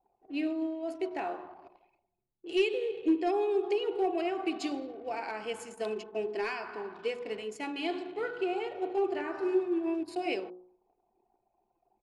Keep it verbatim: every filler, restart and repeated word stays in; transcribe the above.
e o hospital. E, então, não tenho como eu pedir o, a, a rescisão de contrato, o descredenciamento, porque o contrato não, não sou eu.